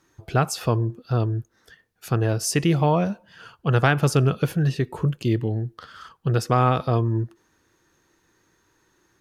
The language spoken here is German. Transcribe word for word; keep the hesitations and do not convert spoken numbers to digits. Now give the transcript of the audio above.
Platz vom, ähm, von der City Hall und da war einfach so eine öffentliche Kundgebung und das war ähm,